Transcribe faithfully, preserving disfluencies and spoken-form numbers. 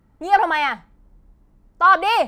เงียบทำไมอ่ะตอบดิ